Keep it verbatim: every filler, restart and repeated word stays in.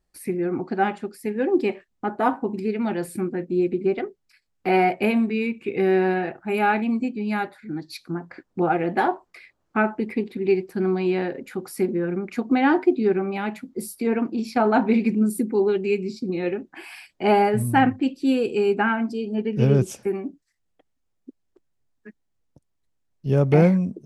seviyorum. O kadar çok seviyorum ki hatta hobilerim arasında diyebilirim. Ee, en büyük e, hayalim de dünya turuna çıkmak bu arada. Farklı kültürleri tanımayı çok seviyorum. Çok merak ediyorum ya, çok istiyorum. İnşallah bir gün nasip olur diye düşünüyorum. Ee, Hmm. sen peki e, daha önce nerelere Evet. gittin? Ya Eh, ben